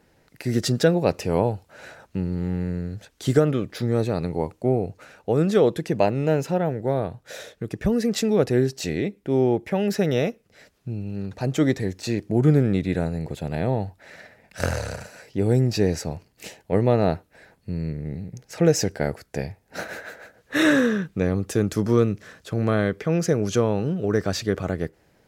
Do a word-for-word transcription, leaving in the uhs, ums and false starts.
그게 진짜인 것 같아요. 음, 기간도 중요하지 않은 것 같고, 언제 어떻게 만난 사람과 이렇게 평생 친구가 될지, 또 평생의 음, 반쪽이 될지 모르는 일이라는 거잖아요. 하, 여행지에서 얼마나 음, 설렜을까요, 그때. 네, 아무튼 두 분 정말 평생 우정 오래 가시길 바라겠고,